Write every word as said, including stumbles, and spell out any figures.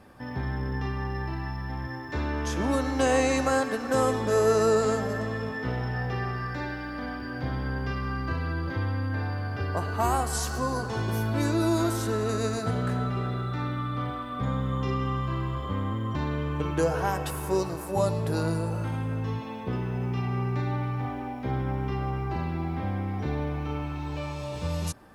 to a name and a number, a house full of music, and a hat full of wonder.